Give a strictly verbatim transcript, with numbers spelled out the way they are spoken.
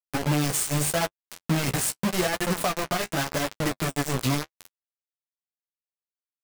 Eu amanheci, sabe? Me resfriar e não falou mais nada. Depois desse dia,